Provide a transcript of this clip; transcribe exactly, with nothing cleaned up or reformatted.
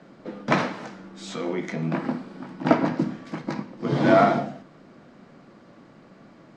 So we can, with that,